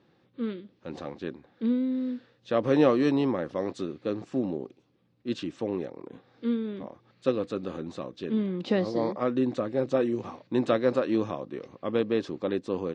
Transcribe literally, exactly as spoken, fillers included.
嗯，很常见。嗯，小朋友愿意买房子跟父母一起奉养呢，嗯，哦，这个真的很少见。嗯，确实。啊，恁查囝再友好，恁查囝再友好着，啊，要买厝跟你做伙。